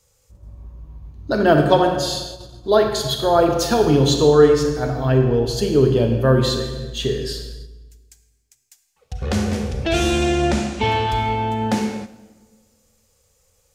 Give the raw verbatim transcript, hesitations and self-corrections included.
Let me know in the comments, like, subscribe, tell me your stories, and I will see you again very soon. Cheers.